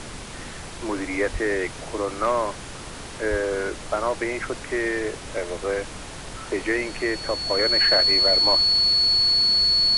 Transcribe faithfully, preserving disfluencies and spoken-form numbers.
مدیریت کرونا بنا به این شد که در واقع به جای اینکه تا پایان شهریور ماه